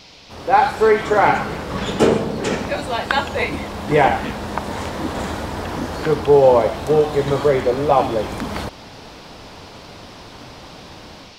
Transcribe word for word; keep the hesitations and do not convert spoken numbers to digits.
That's free track. Feels like nothing. Yeah. Good boy. Walk, give him a breather. Lovely.